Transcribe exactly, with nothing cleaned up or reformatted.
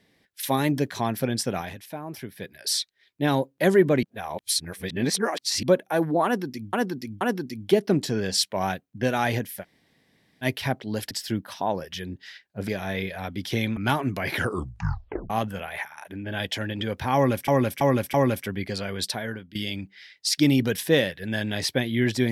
find the confidence that I had found through fitness. Now, everybody helps their fitness, but I wanted them to, wanted them to, wanted them to get them to this spot that I had found. I kept lifting through college, and I uh, became a mountain biker job that I had. And then I turned into a power lift, power lift, power lift, power lifter because I was tired of being skinny but fit. And then I spent years doing